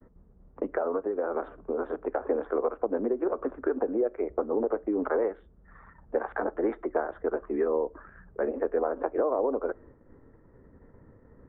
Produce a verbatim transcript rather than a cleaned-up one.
Y cada uno tiene que dar las, las explicaciones que le corresponden. Mire, yo al principio entendía que cuando uno recibe un revés de las características que recibió la iniciativa de Valencia Quiroga, bueno, que